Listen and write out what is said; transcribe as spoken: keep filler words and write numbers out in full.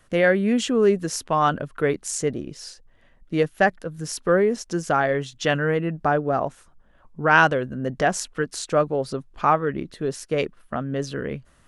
They are usually the spawn of great cities, the effect of the spurious desires generated by wealth, rather than the desperate struggles of poverty to escape from misery.